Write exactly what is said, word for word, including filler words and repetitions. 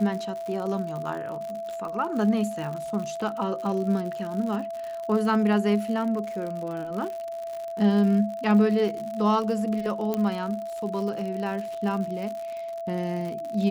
hemen çat diye alamıyorlar falan da neyse yani sonuçta al, alma imkanı var. O yüzden biraz ev falan bakıyorum bu aralar. Ee, yani böyle doğalgazı bile olmayan sobalı evler falan bile e,